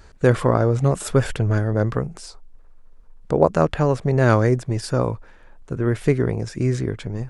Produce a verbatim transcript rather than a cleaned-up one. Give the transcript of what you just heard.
Therefore I was not swift in my remembrance. But what thou tellest me now aids me so, that the refiguring is easier to me.